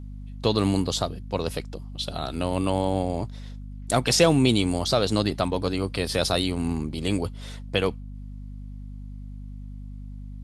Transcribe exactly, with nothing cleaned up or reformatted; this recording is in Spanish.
todo el mundo sabe por defecto. O sea, no, no... Aunque sea un mínimo, ¿sabes? No, tampoco digo que seas ahí un bilingüe, pero